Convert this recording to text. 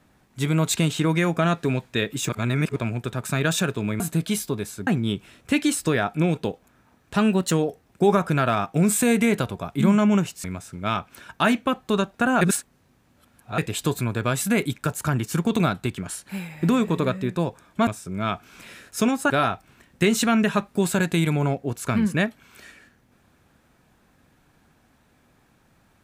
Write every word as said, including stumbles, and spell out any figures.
自分の知見広げようかなって思って一生懸命聞く方も本当にたくさんいらっしゃると思います。テキストですが、にテキストやノート、単語帳、語学なら音声データとかいろんなもの必要いますが、うん、iPad だったらあえて一つのデバイスで一括管理することができます。どういうことかっていうと、ますがその際が電子版で発行されているものを使うんですね、うん